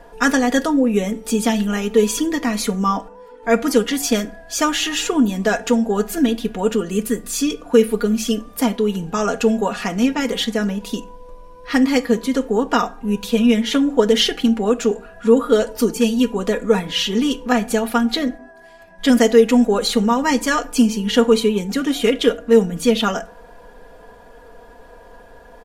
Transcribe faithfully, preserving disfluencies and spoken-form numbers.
阿德莱德动物园即将迎来一对新的大熊猫，而不久之前消失数年的中国自媒体博主李子柒恢复更新，再度引爆了中国海内外的社交媒体。憨态可掬的国宝与田园生活的视频博主如何组建一国的软实力外交方阵？正在对中国熊猫外交进行社会学研究的学者为我们介绍了